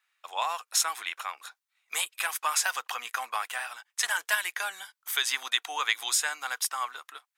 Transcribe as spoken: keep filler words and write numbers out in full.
Avoir sans vous les prendre. Mais quand vous pensez à votre premier compte bancaire, tu sais, dans le temps à l'école, là, vous faisiez vos dépôts avec vos scènes dans la petite enveloppe. Là.